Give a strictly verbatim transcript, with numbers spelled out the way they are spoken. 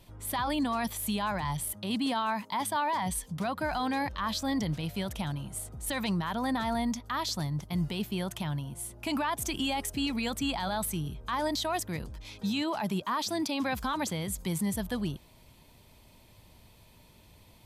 Sally North C R S, A B R, S R S, broker owner, Ashland and Bayfield counties. Serving Madeline Island, Ashland, and Bayfield counties. Congrats to E X P Realty L L C, Island Shores Group. You are the Ashland Chamber of Commerce's Business of the Week.